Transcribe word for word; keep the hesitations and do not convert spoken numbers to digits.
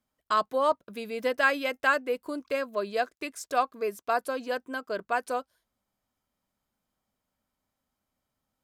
आपोआप विविधताय येता देखून ते वैयक्तीक स्टॉक वेंचपाचो यत्न करपाचो